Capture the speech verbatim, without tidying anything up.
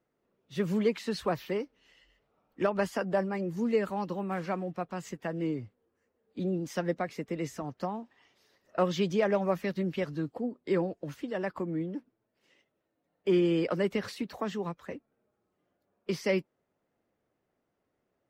Je voulais que ce soit fait. L'ambassade d'Allemagne voulait rendre hommage à mon papa cette année. Il ne savait pas que c'était les cent ans. Alors j'ai dit, alors on va faire d'une pierre deux coups et on, on file à la commune. Et on a été reçus trois jours après. Et ça a été